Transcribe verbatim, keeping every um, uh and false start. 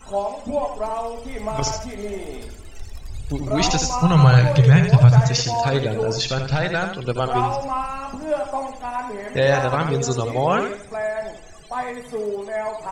Was, wo ich das auch nochmal gemerkt habe, war tatsächlich in Thailand. Also ich war in Thailand und da waren wir in, ja, ja, da waren wir in so einer Mall.